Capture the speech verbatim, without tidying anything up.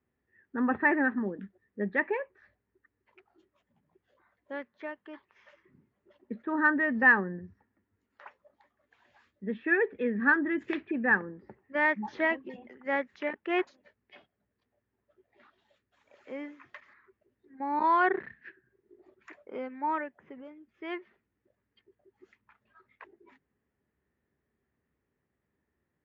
Number five يا محمود. The jacket The jacket is two hundred pounds. The shirt is one hundred fifty pounds. The jacket the jacket is more uh, more expensive